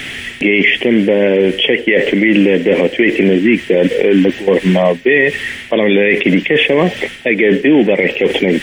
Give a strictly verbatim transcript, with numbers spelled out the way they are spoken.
گەیشتن بە چەکی ئەتومبیل لە داهاتوویەکی نزیک لە گۆڕناوبێ، بەڵام لە لایەکی دیکەشەوە ئەگەر دوو بە ڕێککەوتنێک